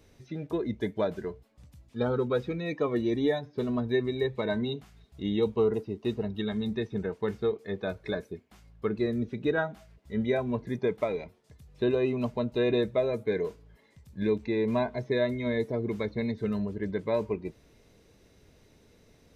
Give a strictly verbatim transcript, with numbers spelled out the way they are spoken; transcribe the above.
cinco y T cuatro. Las agrupaciones de caballería son las más débiles para mí y yo puedo resistir tranquilamente sin refuerzo estas clases, porque ni siquiera envía monstruito de paga. Solo hay unos cuantos héroes de paga, pero lo que más hace daño a estas agrupaciones son los monstruitos de paga, porque